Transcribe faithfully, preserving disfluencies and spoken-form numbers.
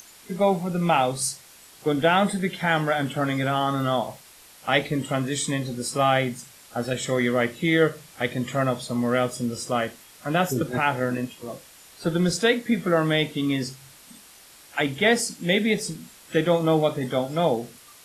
to go for the mouse, going down to the camera and turning it on and off. I can transition into the slides as I show you right here. I can turn up somewhere else in the slide. And that's the pattern interrupt. So the mistake people are making is, I guess maybe it's they don't know what they don't know.